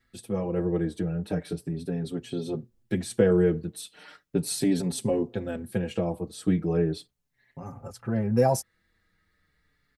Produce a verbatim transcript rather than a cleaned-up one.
just about what everybody's doing in Texas these days, which is a big spare rib that's that's seasoned, smoked, and then finished off with a sweet glaze. Wow, that's great. They also